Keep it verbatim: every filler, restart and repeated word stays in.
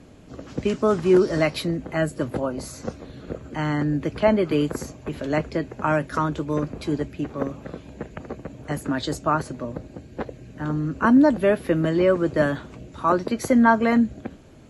People view election as the voice, and the candidates, if elected, are accountable to the people as much as possible. Um, I'm not very familiar with the politics in Nagaland,